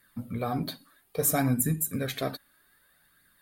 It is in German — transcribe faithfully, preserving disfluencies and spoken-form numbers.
Land, das seinen Sitz in der Stadt